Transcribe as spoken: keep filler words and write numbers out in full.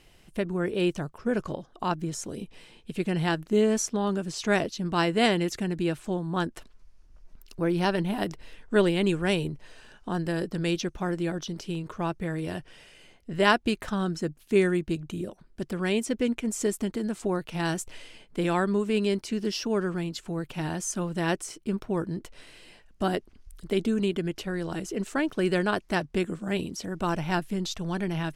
February eighth are critical, obviously, if you're going to have this long of a stretch. And by then, it's going to be a full month where you haven't had really any rain on the, the major part of the Argentine crop area. That becomes a very big deal. But the rains have been consistent in the forecast. They are moving into the shorter range forecast, so that's important. But they do need to materialize. And frankly, they're not that big of rains. They're about a half inch to one and a half